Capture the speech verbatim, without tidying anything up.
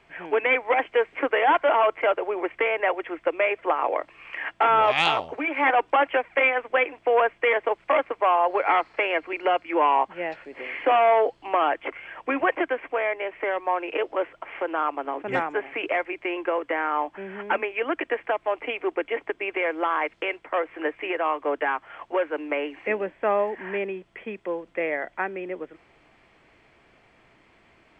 Mm-hmm. When they rushed us to the other hotel that we were staying at, which was the Mayflower, um, wow. uh, we had a bunch of fans waiting for us there. So first of all, we're our fans. We love you all. Yes, we do. So much. We went to the swearing-in ceremony. It was phenomenal, phenomenal. Just to see everything go down. Mm-hmm. I mean, you look at this stuff on T V, but just to be there live in person, to see it all go down, was amazing. There were so many people there. I mean, it was